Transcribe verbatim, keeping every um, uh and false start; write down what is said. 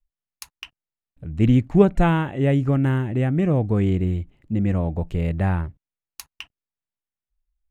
Thiri kuota ya igana rĩa mĩrongo ĩrĩ nĩ mĩrongo kenda.